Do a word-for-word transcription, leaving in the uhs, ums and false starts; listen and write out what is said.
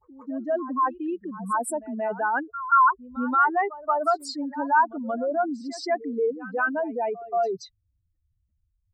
खूजल घाटीक घासक मैदान आ हिमालय पर्वत श्रृंखलाक मनोरम दृश्यक लेल जानल जाइत अछि।